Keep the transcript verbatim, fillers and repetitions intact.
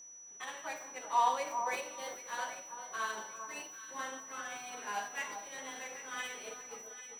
And of course, you can always break this up, um, preach one time, uh, question another time if you